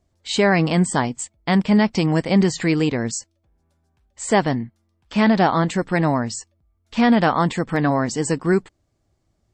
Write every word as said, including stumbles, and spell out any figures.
sharing insights, and connecting with industry leaders. seven. Canada Entrepreneurs. Canada Entrepreneurs is a group